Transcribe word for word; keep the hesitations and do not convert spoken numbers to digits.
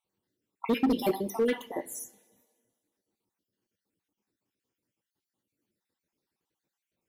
I'm beginning to like this.